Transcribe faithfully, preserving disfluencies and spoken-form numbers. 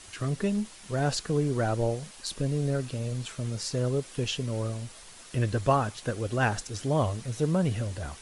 Drunken, rascally rabble spending their gains from the sale of fish and oil in a debauch that would last as long as their money held out.